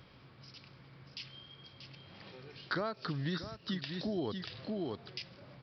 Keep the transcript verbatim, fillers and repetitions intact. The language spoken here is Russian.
как ввести код